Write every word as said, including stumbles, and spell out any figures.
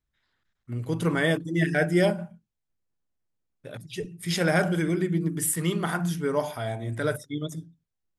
من كتر ما هي الدنيا هاديه. في ش- في شاليهات بتقول لي بال- بالسنين ما حدش بيروحها، يعني ثلاث سنين مثلا.